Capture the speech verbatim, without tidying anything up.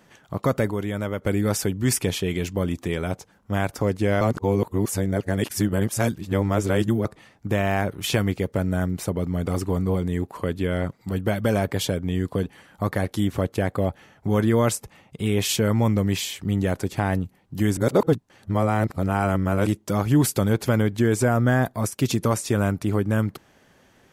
A kategória neve pedig az, hogy büszkeség és balítélet, mert hogy a gólok ruszainak egy szűben nyomázra egy úak, de semmiképpen nem szabad majd azt gondolniuk, hogy, vagy be, belelkesedniük, hogy akár kiívhatják a Warriors-t, és mondom is mindjárt, hogy hány győzelmet, hogy Malán a nálam mellett. Itt a Houston ötvenöt győzelme, az kicsit azt jelenti, hogy nem